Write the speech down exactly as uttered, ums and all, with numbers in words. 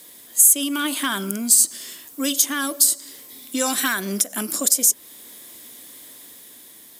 See my hands, reach out your hand and put it